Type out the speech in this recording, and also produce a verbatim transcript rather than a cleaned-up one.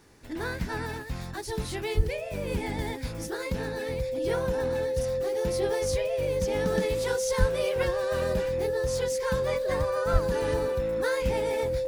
And my heart, I told you in the end, is my mind and your arms. I go to the streets, yeah, when angels tell me run, and monsters call it love.